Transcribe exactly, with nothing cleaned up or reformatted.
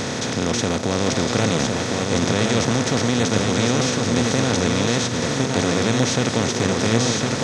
Los evacuados de Ucrania, entre ellos muchos miles de judíos, decenas de miles, pero debemos ser conscientes